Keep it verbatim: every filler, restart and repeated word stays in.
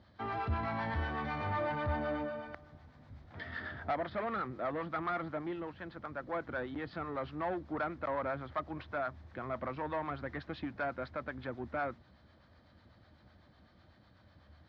A Barcelona, a dos de març de mil nou-cents setanta-quatre, i és en les nou quaranta hores, es fa constar que en la presó d'homes d'aquesta ciutat ha estat executat